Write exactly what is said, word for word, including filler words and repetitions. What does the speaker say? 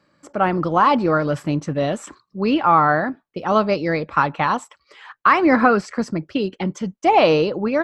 but I'm glad you are listening to this. We are the Elevate Your Eight podcast. I'm your host, Chris McPeak, and today we are